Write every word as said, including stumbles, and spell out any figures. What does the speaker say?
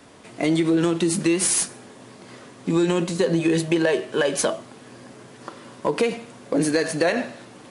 and you will notice this. You will notice that the U S B light lights up. Okay, once that's done,